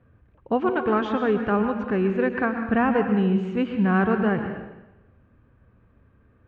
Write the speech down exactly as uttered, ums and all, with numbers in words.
Ovo naglašava i talmudska izreka pravedniji svih naroda